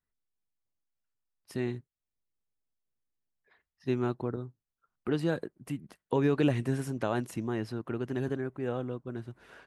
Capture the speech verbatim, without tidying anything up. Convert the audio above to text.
Sí, sí, me acuerdo. Pero sí, ah, ti- obvio que la gente se sentaba encima y eso, creo que tenés que tener cuidado luego con eso.